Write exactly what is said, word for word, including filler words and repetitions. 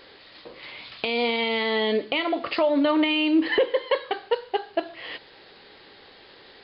And Animal Control No Name.